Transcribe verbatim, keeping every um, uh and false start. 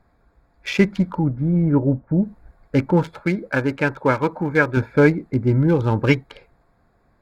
Chettikudiyuruppu est construit avec un toit recouvert de feuilles et des murs en briques.